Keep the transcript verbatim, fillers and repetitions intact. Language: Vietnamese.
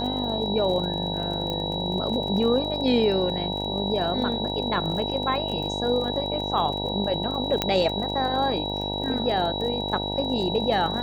dồn uh, mỡ bụng dưới nó nhiều nè. Bây giờ ừ. mặc mấy cái đầm mấy cái váy ngày xưa tới cái phọt của mình nó không được đẹp nữa tơi. Bây ừ. giờ tôi tập cái gì bây giờ ha,